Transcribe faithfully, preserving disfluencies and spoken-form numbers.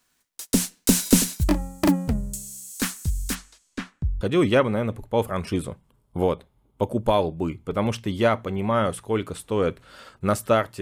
Ходил, я бы, наверное, покупал франшизу. Вот. Покупал бы. Потому что я понимаю, сколько стоит на старте